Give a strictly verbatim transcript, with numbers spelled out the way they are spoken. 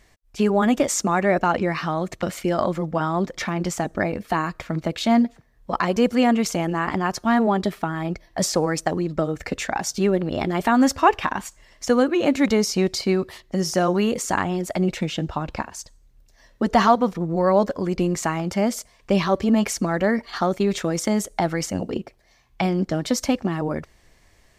Do you want to get smarter about your health but feel overwhelmed trying to separate fact from fiction? Well, I deeply understand that, and that's why I want to find a source that we both could trust, you and me, and I found this podcast. So let me introduce you to the Zoe Science and Nutrition podcast. With the help of world-leading scientists, they help you make smarter, healthier choices every single week. And don't just take my word.